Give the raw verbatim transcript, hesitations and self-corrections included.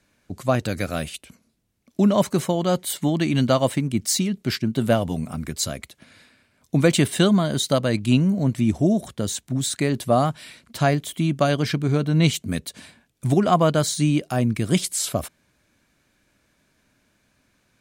weitergereicht. Unaufgefordert wurde ihnen daraufhin gezielt bestimmte Werbung angezeigt. Um welche Firma es dabei ging und wie hoch das Bußgeld war, teilt die bayerische Behörde nicht mit. Wohl aber, dass sie ein Gerichtsverfahren